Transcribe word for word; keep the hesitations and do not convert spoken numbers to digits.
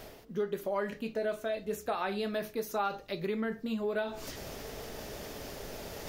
जो डिफॉल्ट की तरफ है, जिसका आईएमएफ के साथ एग्रीमेंट नहीं हो रहा।